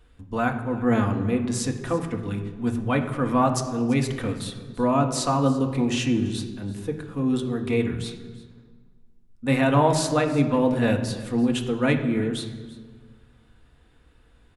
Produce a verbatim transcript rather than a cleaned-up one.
Black or brown, made to sit comfortably, with white cravats and waistcoats, broad, solid-looking shoes, and thick hose or gaiters. They had all slightly bald heads, from which the right ears,